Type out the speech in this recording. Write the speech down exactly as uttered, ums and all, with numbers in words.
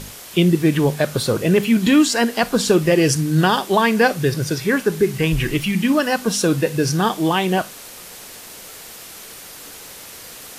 individual episode. And if you do an episode that is not lined up, businesses, here's the big danger. If you do an episode that does not line up